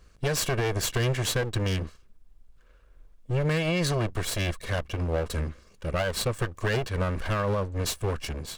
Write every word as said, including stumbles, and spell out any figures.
Yesterday the stranger said to me, "You may easily perceive, Captain Walton, that I have suffered great and unparalleled misfortunes.